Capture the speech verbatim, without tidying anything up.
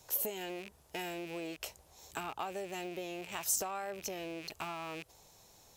thin and weak, uh, other than being half-starved and um,